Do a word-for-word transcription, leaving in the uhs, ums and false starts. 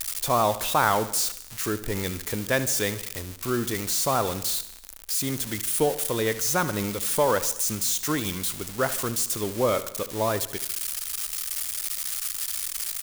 Tile clouds, drooping and condensing in brooding silence, seem to be thoughtfully examining the forests and streams with reference to the work that lies before.